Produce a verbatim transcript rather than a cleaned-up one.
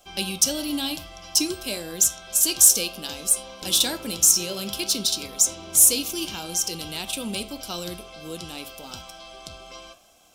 a utility knife, two pears, six steak knives, a sharpening steel, and kitchen shears, safely housed in a natural maple-colored wood knife block.